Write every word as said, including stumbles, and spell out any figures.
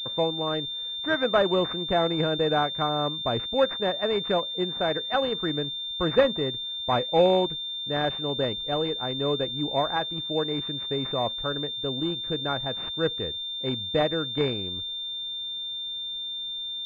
phone line, driven by Wilson County Hyundai dot com, by Sportsnet N H L insider Elliot Friedman, presented by Old National Bank. Elliot, I know that you are at the Four Nations Face-Off tournament. The league could not have scripted a better game